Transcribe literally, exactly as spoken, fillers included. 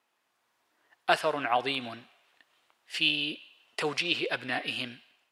أثر عظيم في توجيه أبنائهم